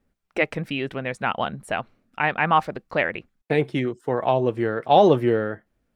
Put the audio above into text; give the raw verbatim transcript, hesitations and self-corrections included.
get confused when there's not one. So I'm I'm all for the clarity. Thank you for all of your all of your